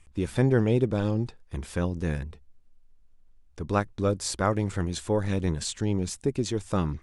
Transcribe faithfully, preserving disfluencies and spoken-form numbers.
The offender made a bound and fell dead, the black blood spouting from his forehead in a stream as thick as your thumb.